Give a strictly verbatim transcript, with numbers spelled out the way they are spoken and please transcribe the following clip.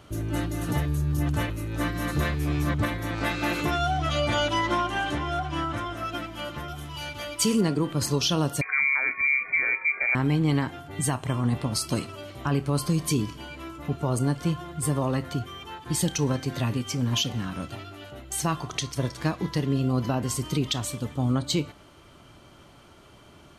Ciljna grupa slušalaca namenjena zapravo ne postoji, ali postoji cilj – upoznati, zavoleti i sačuvati tradiciju našeg naroda. Svakog četvrtka u terminu od dvadeset tri časa do ponoći